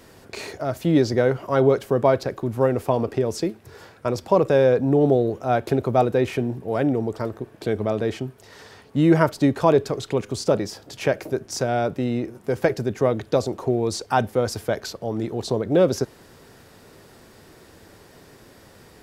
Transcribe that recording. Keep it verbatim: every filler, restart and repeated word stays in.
A few years ago, I worked for a biotech called Verona Pharma P L C, and as part of their normal uh, clinical validation, or any normal clinical, clinical validation, you have to do cardiotoxicological studies to check that uh, the, the effect of the drug doesn't cause adverse effects on the autonomic nervous system.